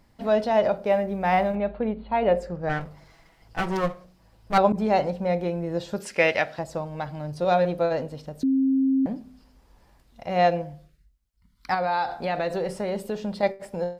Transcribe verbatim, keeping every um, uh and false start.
Ich wollte halt auch gerne die Meinung der Polizei dazu hören. Also, warum die halt nicht mehr gegen diese Schutzgelderpressungen machen und so, aber die wollten sich dazu ähm, aber ja, bei so essayistischen Texten